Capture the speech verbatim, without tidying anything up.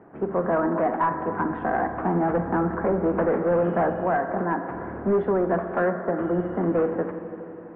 People go and get acupuncture. I know this sounds crazy, but it really does work, and that's usually the first and least invasive